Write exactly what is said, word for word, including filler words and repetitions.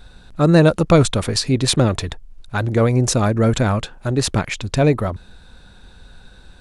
and then at the post office he dismounted, and going inside wrote out and dispatched a telegram.